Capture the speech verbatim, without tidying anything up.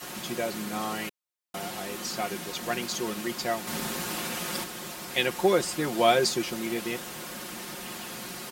In two thousand nine, uh, I had started this running store in retail. And of course, there was social media then.